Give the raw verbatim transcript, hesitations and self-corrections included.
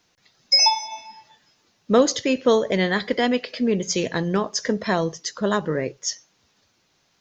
Most people in an academic community are not compelled to collaborate.